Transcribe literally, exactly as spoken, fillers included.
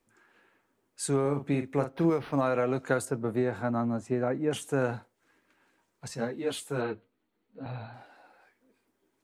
so op die plateau van daai rollercoaster beweeg en dan as jy daai eerste as jy daai eerste uh,